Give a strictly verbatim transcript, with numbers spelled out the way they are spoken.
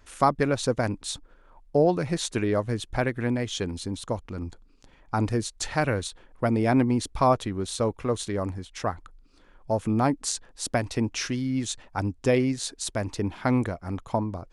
fabulous events, all the history of his peregrinations in Scotland, and his terrors when the enemy's party was so closely on his track, of nights spent in trees and days spent in hunger and combat.